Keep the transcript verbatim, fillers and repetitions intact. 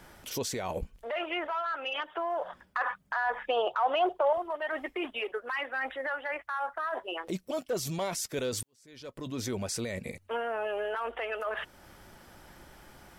social. Desde o isolamento, assim, aumentou o número de pedidos, mas antes eu já estava fazendo. E quantas máscaras você já produziu, Marcilene? Hum, não tenho noção.